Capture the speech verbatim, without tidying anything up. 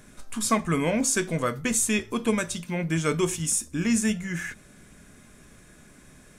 Tout simplement, c'est qu'on va baisser automatiquement déjà d'office les aigus